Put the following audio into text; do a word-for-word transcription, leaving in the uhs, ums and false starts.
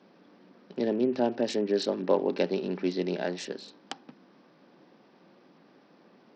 In the meantime, passengers on board were getting increasingly anxious.